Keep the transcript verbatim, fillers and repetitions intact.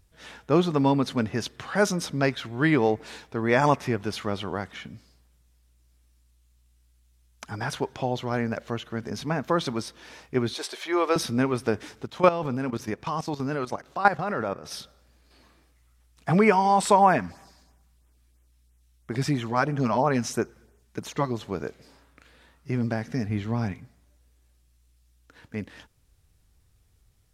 Those are the moments when His presence makes real the reality of this resurrection. And that's what Paul's writing in that First Corinthians. Man, first it was it was just a few of us, and then it was the, the twelve, and then it was the apostles, and then it was like five hundred of us. And we all saw Him. Because he's writing to an audience that, that struggles with it. Even back then, he's writing. I mean,